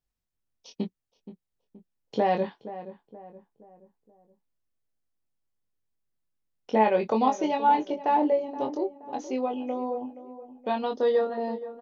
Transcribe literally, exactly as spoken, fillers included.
Claro, claro, claro, claro, claro. Claro, ¿y cómo se llamaba el que estabas leyendo tú? Así igual lo, lo anoto yo de...